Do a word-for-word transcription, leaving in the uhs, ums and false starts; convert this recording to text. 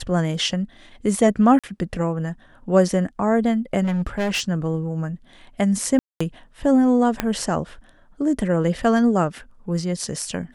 explanation is that Marfa Petrovna was an ardent and impressionable woman, and simply fell in love herself, literally fell in love with your sister.